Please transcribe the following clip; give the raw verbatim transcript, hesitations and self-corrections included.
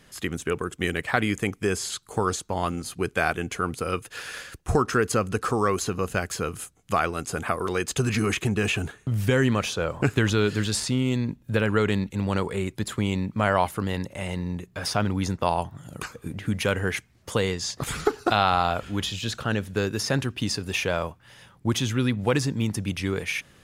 Steven Spielberg's Munich. How do you think this corresponds with that in terms of portraits of the corrosive effects of violence and how it relates to the Jewish condition? Very much so. There's a there's a scene that I wrote in, in one oh eight between Meyer Offerman and uh, Simon Wiesenthal, who Judd Hirsch plays, uh, which is just kind of the, the centerpiece of the show, which is really, what does it mean to be Jewish?